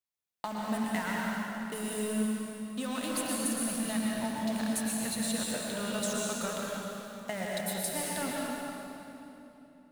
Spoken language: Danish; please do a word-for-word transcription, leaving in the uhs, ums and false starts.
om man er øh, i overensstemmelse med hinanden om de her ting. Jeg synes i hvert fald, det er noget, der er super godt at fortælle om.